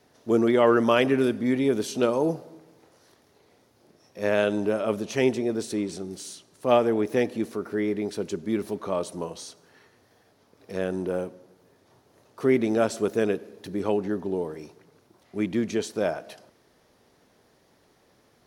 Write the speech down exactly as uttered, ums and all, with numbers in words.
when we are reminded of the beauty of the snow and uh, of the changing of the seasons. Father, we thank you for creating such a beautiful cosmos and uh, creating us within it to behold your glory. We do just that.